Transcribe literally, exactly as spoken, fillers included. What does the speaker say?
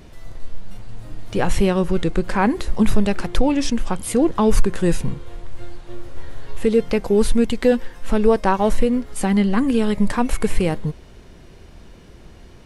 Die Affäre wurde bekannt und von der katholischen Fraktion aufgegriffen. Philipp der Großmütige verlor daraufhin seinen langjährigen Kampfgefährten.